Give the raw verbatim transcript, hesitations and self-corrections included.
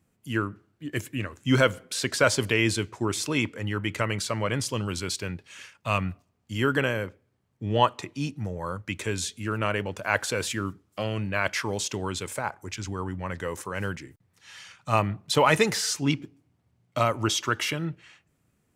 you're, if you know, if you have successive days of poor sleep and you're becoming somewhat insulin resistant, um, you're going to want to eat more because you're not able to access your own natural stores of fat, which is where we want to go for energy. Um, so I think sleep uh, restriction